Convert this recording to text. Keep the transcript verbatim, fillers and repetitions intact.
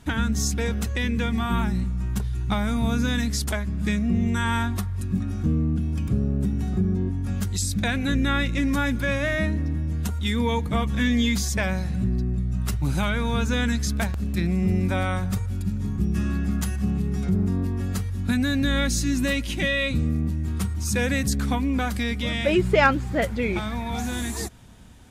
and slip into mine. I wasn't expecting that. You spent the night in my bed. You woke up and you said, well, I wasn't expecting that. When the nurses they came, said it's come back again. Bass sounds that do.